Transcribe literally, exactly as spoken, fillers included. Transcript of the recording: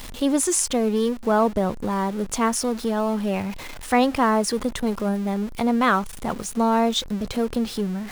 He was a sturdy, well-built lad with tousled yellow hair, frank eyes with a twinkle in them, and a mouth that was large and betokened humor.